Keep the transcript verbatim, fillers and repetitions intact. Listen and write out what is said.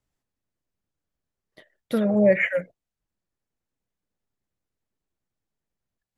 对，我也是。